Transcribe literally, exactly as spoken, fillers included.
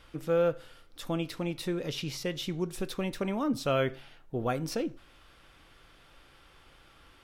for twenty twenty-two as she said she would for twenty twenty-one. So we'll wait and see.